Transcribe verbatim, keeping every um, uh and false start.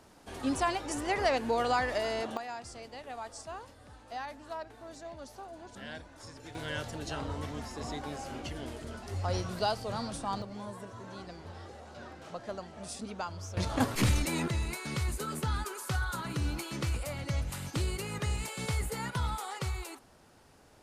İnternet dizileri de evet bu aralar e, bayağı şeyde, revaçta. Eğer güzel bir proje olursa olur. Eğer siz birinin hayatını canlandırmak isteseydiniz kim olurdu? Ay güzel soru ama şu anda buna hazırlıklı değilim. Bakalım, düşüneyim ben bu sırada.